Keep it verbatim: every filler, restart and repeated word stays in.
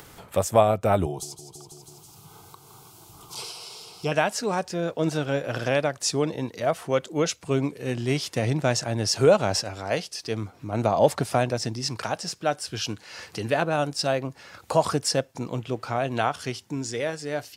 Was war da los? Ja, dazu hatte unsere Redaktion in Erfurt ursprünglich der Hinweis eines Hörers erreicht. Dem Mann war aufgefallen, dass in diesem Gratisblatt zwischen den Werbeanzeigen, Kochrezepten und lokalen Nachrichten sehr, sehr